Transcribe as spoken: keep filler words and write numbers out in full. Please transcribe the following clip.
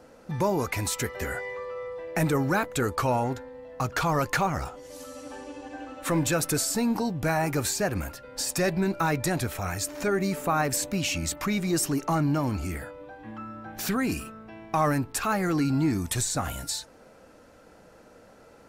boa constrictor, and a raptor called a caracara. From just a single bag of sediment, Stedman identifies thirty-five species previously unknown here. Three are entirely new to science.